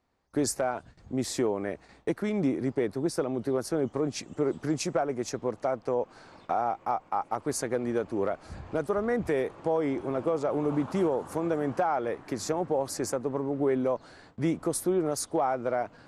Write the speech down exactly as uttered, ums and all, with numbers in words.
questa missione e quindi, ripeto, questa è la motivazione principale che ci ha portato a, a, a questa candidatura. Naturalmente poi una cosa, un obiettivo fondamentale che ci siamo posti è stato proprio quello di costruire una squadra